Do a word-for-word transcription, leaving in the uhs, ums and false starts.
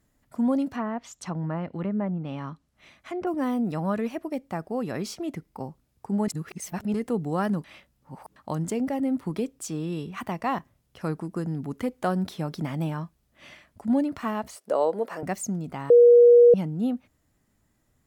굿모닝 팝스 정말 오랜만이네요. 한동안 영어를 해보겠다고 열심히 듣고 굿모닝 팝스도 모아놓고 언젠가는 보겠지 하다가 결국은 못했던 기억이 나네요. 굿모닝 팝스 너무 반갑습니다. 현님